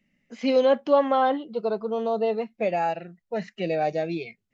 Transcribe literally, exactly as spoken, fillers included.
Si uno actúa mal, yo creo que uno no debe esperar, pues, que le vaya bien.